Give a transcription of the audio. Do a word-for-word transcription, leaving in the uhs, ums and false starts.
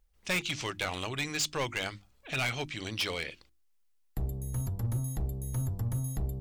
Thank you for downloading this program, and I hope you enjoy it.